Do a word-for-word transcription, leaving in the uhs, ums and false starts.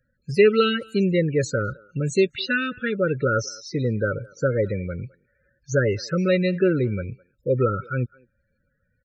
जेब्ला इन्डियान गेसआ मोनसे फिसा फाइबार ग्लास सिलिन्डार जागायदोंमोन, जाय सामलायनो गोरलैमोन, अब्ला आं